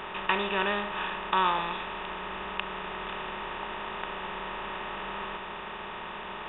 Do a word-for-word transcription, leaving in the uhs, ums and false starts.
and you're gonna um